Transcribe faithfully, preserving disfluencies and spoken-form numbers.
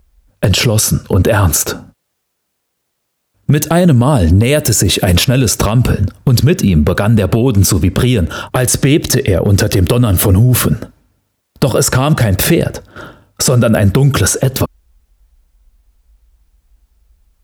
entschlossen und ernst. Mit einem Mal näherte sich ein schnelles Trampeln, und mit ihm begann der Boden zu vibrieren, als bebte er unter dem Donnern von Hufen. Doch es kam kein Pferd, sondern ein dunkles Etwas.